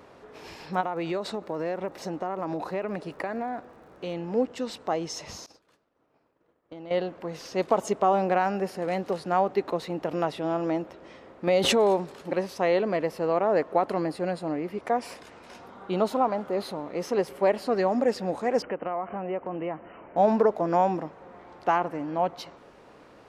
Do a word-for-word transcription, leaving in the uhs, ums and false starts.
maravilloso poder representar a la mujer mexicana en muchos países. En él pues he participado en grandes eventos náuticos internacionalmente. Me he hecho, gracias a él, merecedora de cuatro menciones honoríficas. Y no solamente eso, es el esfuerzo de hombres y mujeres que trabajan día con día, hombro con hombro, tarde, noche,